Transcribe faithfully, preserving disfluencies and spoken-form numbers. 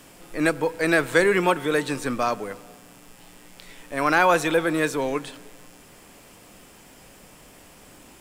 in a, in a very remote village in Zimbabwe. And when I was eleven years old,